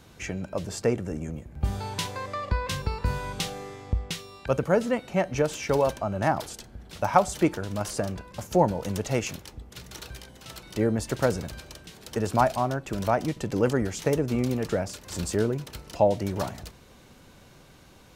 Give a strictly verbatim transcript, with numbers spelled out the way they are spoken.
of the State of the Union. But the president can't just show up unannounced. The House Speaker must send a formal invitation. Dear Mister President, it is my honor to invite you to deliver your State of the Union address. Sincerely, Paul D. Ryan.